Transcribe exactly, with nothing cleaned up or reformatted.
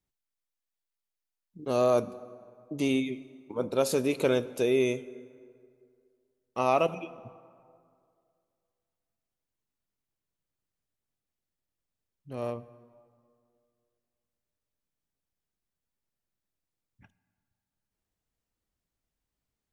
آه، دي المدرسة دي كانت ايه؟ عربي. اه.